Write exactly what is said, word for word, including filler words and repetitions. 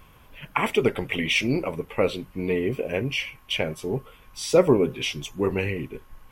After the completion of the present nave and chancel, several additions were made.